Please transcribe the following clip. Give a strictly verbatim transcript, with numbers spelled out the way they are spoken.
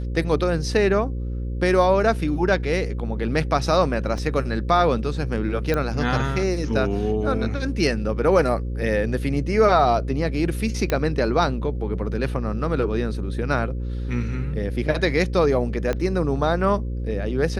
tengo todo en cero, pero ahora figura que como que el mes pasado me atrasé con el pago, entonces me bloquearon las dos ah, tarjetas. Oh. No, no, no entiendo, pero bueno, eh, en definitiva tenía que ir físicamente al banco, porque por teléfono no me lo podían solucionar. Uh-huh. Eh, fíjate que esto, digo, aunque te atienda un humano, eh, hay veces